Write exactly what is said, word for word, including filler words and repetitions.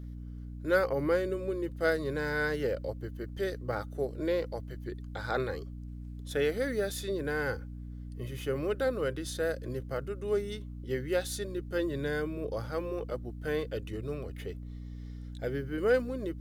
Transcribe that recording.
na ɔman no mu nipa nyinaa yɛ ɔpepepe baako ne ɔpepe ahanan. Sɛ yɛhwɛ wiase nyinaa, nhwehwɛmu da no adi sɛ nipa dodoɔ yi yɛ wiase nipa nyinaa mu ɔha mu abupɛn aduonu nwɔtwe. Abibiman mu nipa